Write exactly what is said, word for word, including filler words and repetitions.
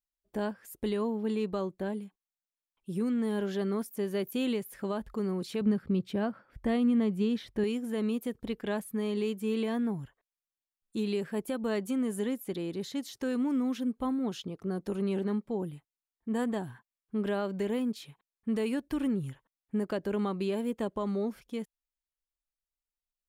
Так сплёвывали и болтали. Юные оруженосцы затеяли схватку на учебных мечах, втайне надеясь, что их заметит прекрасная леди Элеонор. Или хотя бы один из рыцарей решит, что ему нужен помощник на турнирном поле. Да-да, граф де Ренчи даёт турнир, на котором объявит о помолвке